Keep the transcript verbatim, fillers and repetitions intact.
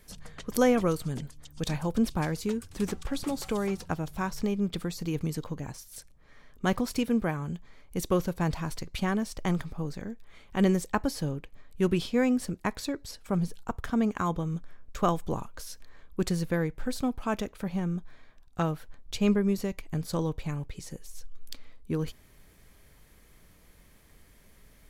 with Leah Roseman, which I hope inspires you through the personal stories of a fascinating diversity of musical guests. Michael Stephen Brown is both a fantastic pianist and composer, and in this episode, you'll be hearing some excerpts from his upcoming album, twelve Blocks, which is a very personal project for him of chamber music and solo piano pieces. You'll